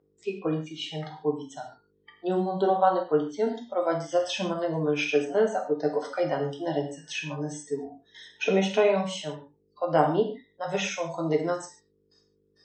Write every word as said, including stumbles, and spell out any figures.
Policji w Świętochłowicach. Nieumundurowany policjant prowadzi zatrzymanego mężczyznę zakutego w kajdanki na ręce trzymane z tyłu. Przemieszczają się schodami na wyższą kondygnację